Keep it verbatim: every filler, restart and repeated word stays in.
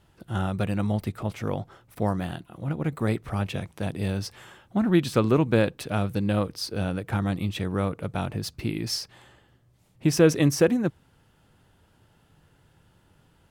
uh, but in a multicultural format. What, what a great project that is. I want to read just a little bit of the notes uh, that Kamran Ince wrote about his piece. He says, in setting the